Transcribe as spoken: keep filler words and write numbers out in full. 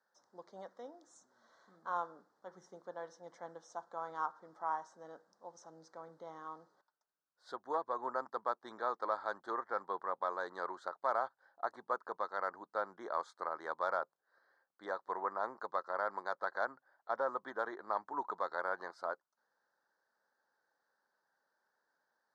looking at things. Mm. Um, like we think we're noticing a trend of stuff going up in price and then it all of a sudden is going down. Sebuah bangunan tempat tinggal telah hancur dan beberapa lainnya rusak parah akibat kebakaran hutan di Australia Barat. Pihak berwenang kebakaran mengatakan ada lebih dari enam puluh kebakaran yang saat